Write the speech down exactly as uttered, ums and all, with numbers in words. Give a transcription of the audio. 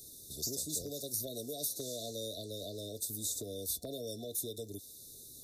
Wyszliśmy na tak zwane miasto, ale, ale, ale oczywiście wspaniałe emocje, dobry